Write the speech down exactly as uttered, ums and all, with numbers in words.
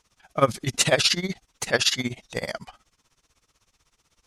of Iteshi Teshi Dam.